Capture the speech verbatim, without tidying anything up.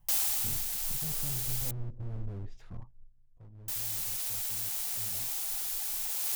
Zabójstwo.